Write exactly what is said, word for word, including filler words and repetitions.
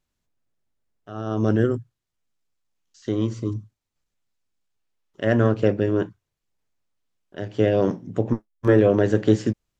Ah, maneiro. Sim, sim. É, não, aqui é bem, ma- aqui é um pouco melhor, mas aqui esse